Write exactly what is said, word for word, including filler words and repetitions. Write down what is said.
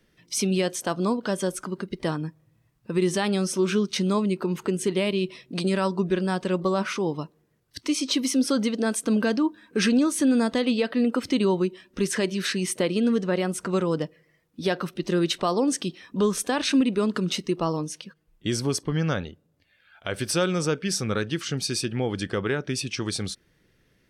в семье отставного казацкого капитана. В Рязани он служил чиновником в канцелярии генерал-губернатора Балашова. В тысяча восемьсот девятнадцатом году женился на Наталье Яковлевне-Ковтыревой, происходившей из старинного дворянского рода. Яков Петрович Полонский был старшим ребенком четы Полонских. Из воспоминаний. Официально записан родившимся седьмого декабря тысяча восемьсот